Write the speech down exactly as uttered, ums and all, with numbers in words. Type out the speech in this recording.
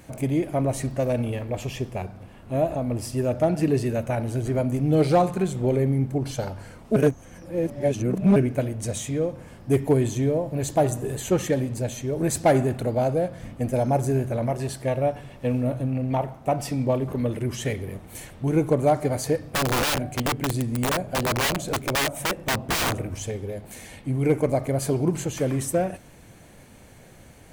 adquirir amb la ciutadania, amb la societat, eh? amb els lleidatans i les lleidatanes. Els vam dir, nosaltres volem impulsar una revitalització, de cohesió, un espai de socialització, un espai de trobada entre la marge dreta i la marge esquerra en, una, en un marc tan simbòlic com el riu Segre. Vull recordar que va ser el govern que jo presidia a llavors el que va fer el pla del riu Segre, i vull recordar que va ser el grup socialista